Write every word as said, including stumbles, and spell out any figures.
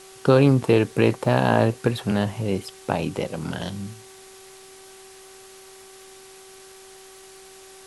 Cole interpreta al personaje de Spider-Man.